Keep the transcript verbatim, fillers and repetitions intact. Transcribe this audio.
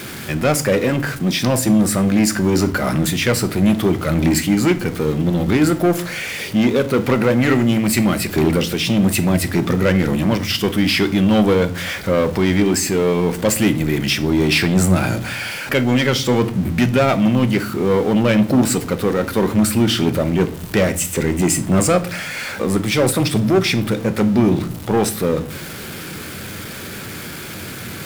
Да, Skyeng начинался именно с английского языка, но сейчас это не только английский язык, это много языков, и это программирование и математика, или даже точнее математика и программирование. Может быть, что-то еще и новое появилось в последнее время, чего я еще не знаю. Как бы мне кажется, что вот беда многих онлайн-курсов, которые, о которых мы слышали там лет пять-десять назад, заключалась в том, что, в общем-то, это был просто